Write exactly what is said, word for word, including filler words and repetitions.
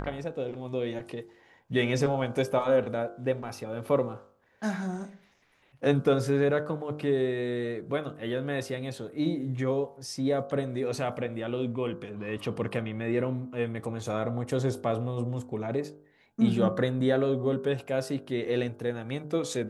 camisa, todo el mundo veía que yo en ese momento estaba de verdad demasiado en forma. Ajá. Entonces era como que, bueno, ellos me decían eso y yo sí aprendí, o sea, aprendí a los golpes, de hecho, porque a mí me dieron, eh, me comenzó a dar muchos espasmos musculares y yo Ujú. aprendí a los golpes casi que el entrenamiento se